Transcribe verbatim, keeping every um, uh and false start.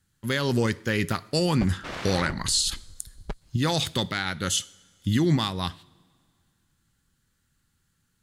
velvoitteita on olemassa. Johtopäätös: Jumala